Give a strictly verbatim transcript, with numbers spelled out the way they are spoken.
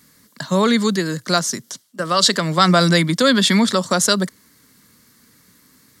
הוליוודית קלאסית. דבר שכמובן בא לידי ביטוי בשימוש לאורך הסרט